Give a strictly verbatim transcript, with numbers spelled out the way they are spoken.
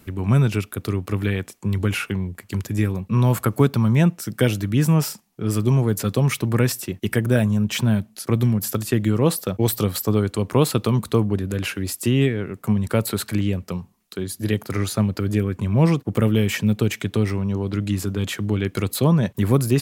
либо менеджер, который управляет небольшим каким-то делом. Но в какой-то момент каждый бизнес задумывается о том, чтобы расти. И когда они начинают продумывать стратегию роста, остро встает вопрос о том, кто будет дальше вести коммуникацию с клиентом. То есть директор уже сам этого делать не может, управляющий на точке тоже у него другие задачи более операционные. И вот здесь